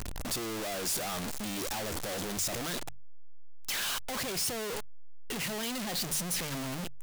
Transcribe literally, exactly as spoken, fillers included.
to was um, the Alec Baldwin settlement. Okay, so Helena Hutchinson's family